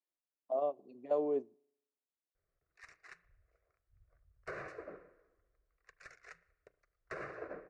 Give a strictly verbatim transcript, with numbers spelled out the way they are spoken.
اه بتتجوز.